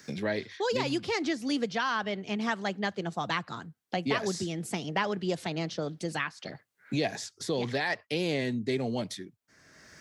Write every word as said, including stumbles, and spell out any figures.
right? Well, yeah, you can't just leave a job and, and have like nothing to fall back on. Like yes. that would be insane. That would be a financial disaster. Yes. So yeah. that, and they don't want to.